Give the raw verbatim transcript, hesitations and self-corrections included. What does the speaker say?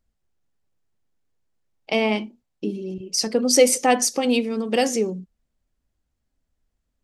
É, e, só que eu não sei se está disponível no Brasil.